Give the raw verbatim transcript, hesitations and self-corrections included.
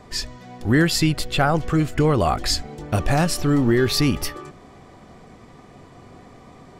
rear seat child-proof door locks, a pass-through rear seat,